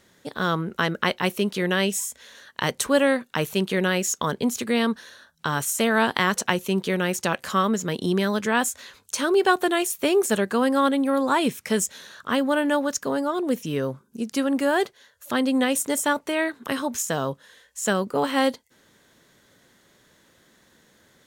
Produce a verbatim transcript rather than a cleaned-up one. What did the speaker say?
Um, I'm, I, I think you're nice at Twitter. I think you're nice on Instagram. Uh, Sarah at I think you're nice dot com is my email address. Tell me about the nice things that are going on in your life, because I want to know what's going on with you. You doing good? Finding niceness out there? I hope so. So go ahead.